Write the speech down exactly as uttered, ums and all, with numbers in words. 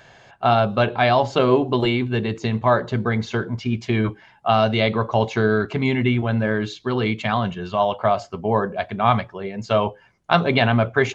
Uh, but I also believe that it's in part to bring certainty to uh, the agriculture community when there's really challenges all across the board economically. And so, I'm, again, I'm appreciative